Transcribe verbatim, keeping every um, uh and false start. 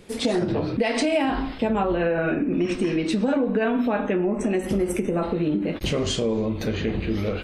centru. De aceea, Kemal Mehtiyevici, vă rugăm foarte mult să ne spuneți câteva cuvinte. Çok sağ olun, teşekkürler.